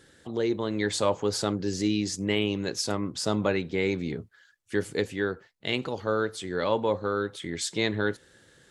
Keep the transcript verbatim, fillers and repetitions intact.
labeling yourself with some disease name that some somebody gave you. If your if your ankle hurts or your elbow hurts or your skin hurts,